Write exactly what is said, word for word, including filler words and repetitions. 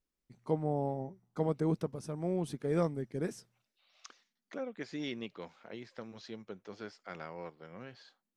¿Cómo, cómo te gusta pasar música y dónde querés? Claro que sí, Nico. Ahí estamos siempre entonces a la orden, ¿no es?